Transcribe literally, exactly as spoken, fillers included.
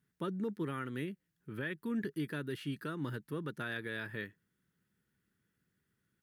पद्म पुराण में वैकुंठ एकादशी का महत्व बताया गया है।